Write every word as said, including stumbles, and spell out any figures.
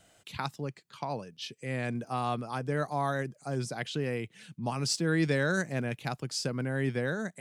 Catholic college, and um, uh, there are is actually a monastery there and a Catholic seminary there,